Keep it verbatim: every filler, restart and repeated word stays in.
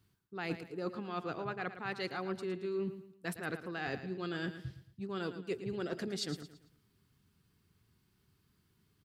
Like they'll come off like, oh, I got a project I want you to do. That's not a collab. You wanna, you wanna get, you want a commission.